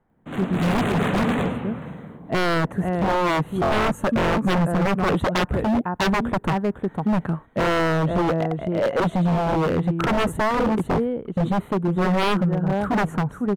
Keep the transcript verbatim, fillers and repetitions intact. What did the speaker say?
Euh, tout ce qui est finance, euh, non, ça va, j'ai appris avec le temps. Avec le temps. D'accord. Euh, j'ai, j'ai, j'ai, j'ai commencé, j'ai, j'ai fait des erreurs dans tous les sens. Tous les